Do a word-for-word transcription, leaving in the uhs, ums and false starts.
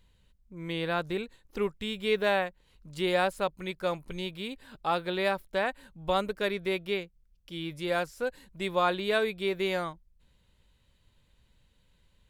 मेरा दिल त्रुट्टी गेदा ऐ जे अस अपनी कंपनी गी अगले हफ्तै बंद करी देगे की जे अस दिवालिया होई गेदे आं।